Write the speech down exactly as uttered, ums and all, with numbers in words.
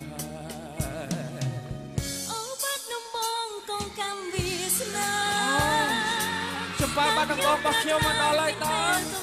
Ba ba đồng con bác siêu mà nó lại tới